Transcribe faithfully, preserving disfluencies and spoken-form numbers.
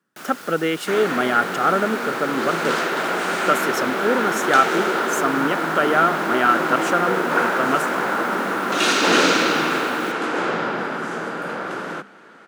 प्रदेशे मया चारणं कृतं वर्तते। तस्य सम्पूर्णस्यापि सम्यक्तया मया दर्शनं कृतमस्ति।